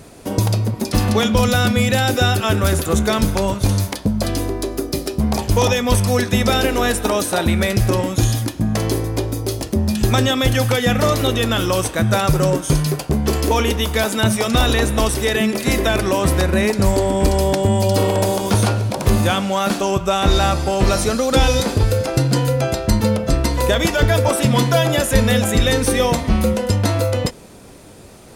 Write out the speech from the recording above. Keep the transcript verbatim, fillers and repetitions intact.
Vuelvo la mirada a nuestros campos. Podemos cultivar nuestros alimentos. Mañana yuca y arroz nos llenan los catabros. Políticas nacionales nos quieren quitar los terrenos. Llamo a toda la población rural que habita campos y montañas en el silencio.